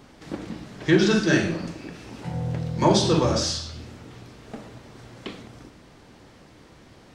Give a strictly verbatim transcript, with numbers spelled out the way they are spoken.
Here's the thing. Most of us